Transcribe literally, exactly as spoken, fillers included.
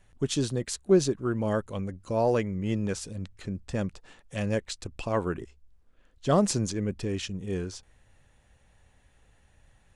which is an exquisite remark on the galling meanness and contempt annexed to poverty. Johnson's imitation is,